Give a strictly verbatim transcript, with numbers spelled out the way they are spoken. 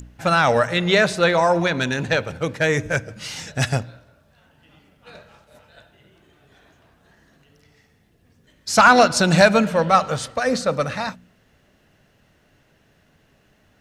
an hour. And yes, they are women in heaven, okay? Silence in heaven for about the space of a half